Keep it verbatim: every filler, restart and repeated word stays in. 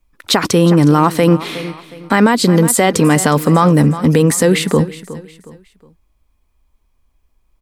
chatting and laughing. I imagined inserting myself among them and being sociable.